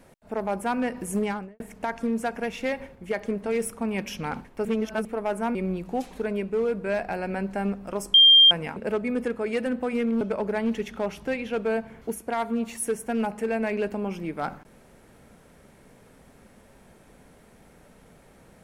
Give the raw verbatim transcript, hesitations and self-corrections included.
Wprowadzamy zmiany w takim zakresie, w jakim to jest konieczne. To znaczy, że wprowadzamy pojemników, które nie byłyby elementem rozporządzenia. Robimy tylko jeden pojemnik, żeby ograniczyć koszty i żeby usprawnić system na tyle, na ile to możliwe.